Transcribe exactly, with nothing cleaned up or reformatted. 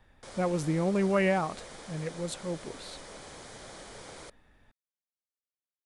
That was the only way out, and it was hopeless.